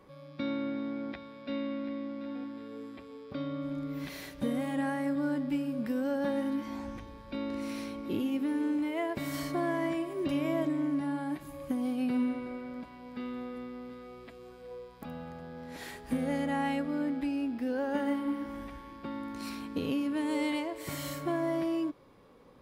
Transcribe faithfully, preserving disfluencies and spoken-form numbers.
That I would be good, even if I did nothing. That I would be good, even if